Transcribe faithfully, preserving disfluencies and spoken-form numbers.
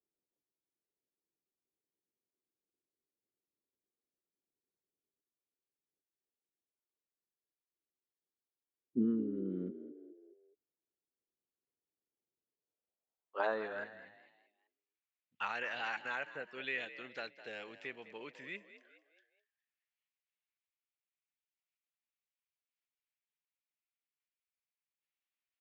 إمم. أيوه، أيوه. عار إحنا عرفنا هتقول إيه، هتقول بتاعة أوتيه بابا أوتي دي؟